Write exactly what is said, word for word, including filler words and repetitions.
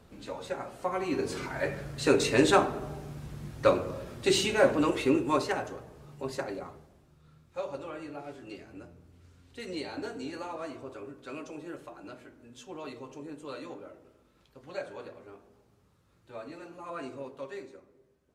脚下发力的踩向前上蹬，这膝盖不能平往下转，往下压。还有很多人一拉是碾的，这碾的你一拉完以后，整个整个重心是反的，是你出手以后重心坐在右边，它不在左脚上，对吧？因为拉完以后到这个角。